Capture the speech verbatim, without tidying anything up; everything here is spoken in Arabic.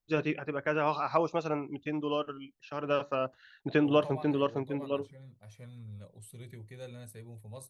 دي هت- هتبقى كذا، هحوش مثلا ميتين دولار الشهر ده، ف ميتين هو دولار في ميتين طبعا دولار في هو ميتين طبعا دولار عشان عشان اسرتي وكده اللي انا سايبهم في مصر،